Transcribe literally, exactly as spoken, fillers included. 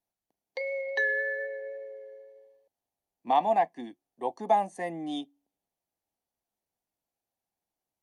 まもなくろくばん線に